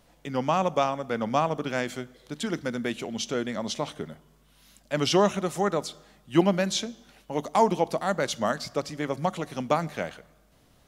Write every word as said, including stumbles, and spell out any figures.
in normale banen, bij normale bedrijven, natuurlijk met een beetje ondersteuning aan de slag kunnen. En we zorgen ervoor dat jonge mensen, maar ook ouderen op de arbeidsmarkt, dat die weer wat makkelijker een baan krijgen.